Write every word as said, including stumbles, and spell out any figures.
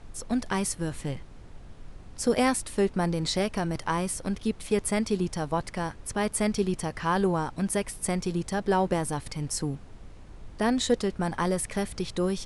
und Eiswürfel. Zuerst füllt man den Shaker mit Eis und gibt vier Zentiliter Wodka, zwei Zentiliter Kahlua und sechs Zentiliter Blaubeersaft hinzu. Dann schüttelt man alles kräftig durch